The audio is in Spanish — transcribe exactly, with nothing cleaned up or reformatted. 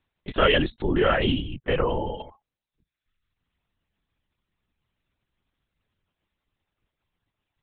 Estoy al estudio ahí, pero...